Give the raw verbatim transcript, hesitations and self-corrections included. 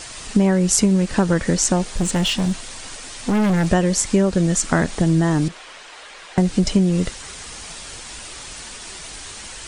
Mary soon recovered her self-possession. Women are better skilled in this art than men, and continued,